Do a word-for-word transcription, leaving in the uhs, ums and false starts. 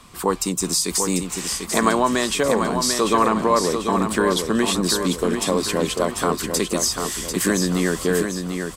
fourteenth to the sixteenth. And my one-man show, my one still going on Broadway. Call me Curious, permission to speak. Go to telecharge dot com for tickets if you're in the New York area.